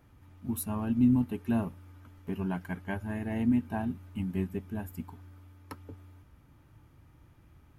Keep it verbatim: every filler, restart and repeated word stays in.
Usaba el mismo teclado, pero la carcasa era de metal en vez de plástico.